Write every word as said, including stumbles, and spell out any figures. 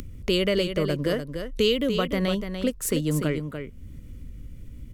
தேடலை தொடங்க தேடு பட்டனை கிளிக் செய்யுங்கள்.